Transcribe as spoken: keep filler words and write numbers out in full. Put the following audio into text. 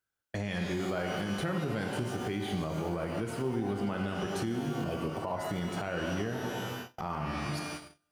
And dude, like in terms of anticipation level, like this movie was my number two, like across the entire year. Um,